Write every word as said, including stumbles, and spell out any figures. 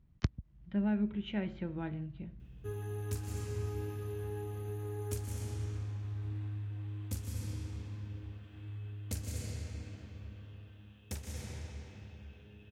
Давай выключайся, валенки.